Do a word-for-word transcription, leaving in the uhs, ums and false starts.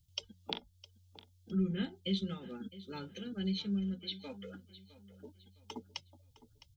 L'una és nova, l'altra va néixer en el mateix poble.